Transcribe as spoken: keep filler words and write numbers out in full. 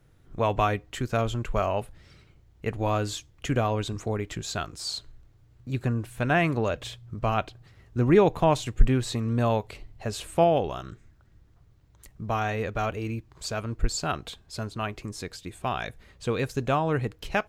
Well, by two thousand twelve, it was two dollars and forty-two cents. You can finagle it, but the real cost of producing milk has fallen by about eighty-seven percent since nineteen sixty-five. So if the dollar had kept